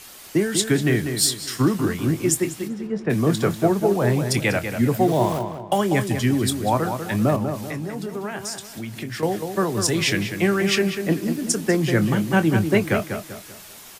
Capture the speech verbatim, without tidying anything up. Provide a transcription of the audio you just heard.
There's good news. TruGreen is the easiest and most affordable way to get a beautiful lawn. All you have to do is water and mow, and they'll do the rest. Weed control, fertilization, aeration, and even some things you might not even think of.